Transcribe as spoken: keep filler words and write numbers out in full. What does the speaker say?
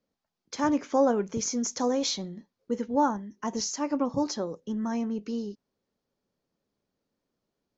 Tannic followed this installation with one at the Sagamore Hotel in Miami Beach.